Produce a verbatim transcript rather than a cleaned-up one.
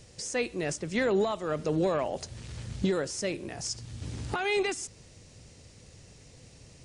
Satanist, if you're a lover of the world, you're a Satanist. I mean, this